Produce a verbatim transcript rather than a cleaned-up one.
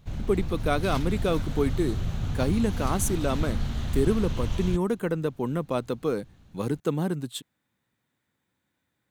படிப்புக்காக அமெரிக்காவுக்கு போயிட்டு கையில காசு இல்லாம தெருவுல பட்டினியோட கிடந்த பொண்ண பார்த்தப்ப வருத்தமா இருந்துச்சு.